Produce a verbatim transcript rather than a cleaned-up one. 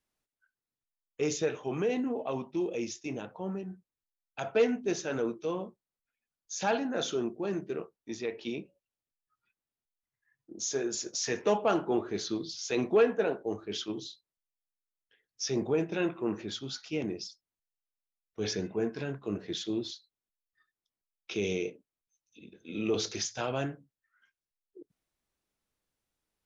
Es erjomenu autu eistina comen, apentes anauto, salen a su encuentro, dice aquí, se, se, se topan con Jesús, se encuentran con Jesús. ¿Se encuentran con Jesús quiénes? Pues se encuentran con Jesús que los que estaban